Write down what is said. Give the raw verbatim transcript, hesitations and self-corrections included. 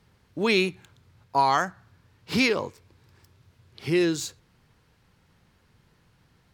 we are healed. His